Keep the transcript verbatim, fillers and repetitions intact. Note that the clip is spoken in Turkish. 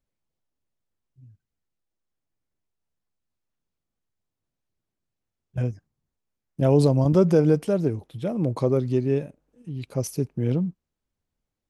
Evet. Ya o zaman da devletler de yoktu canım. O kadar geriye kastetmiyorum.